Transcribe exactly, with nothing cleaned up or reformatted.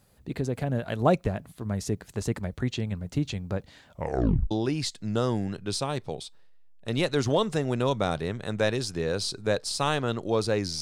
because I kind of I like that for my sake, for the sake of my preaching and my teaching, but least known disciples. And yet there's one thing we know about him, and that is this, that Simon was a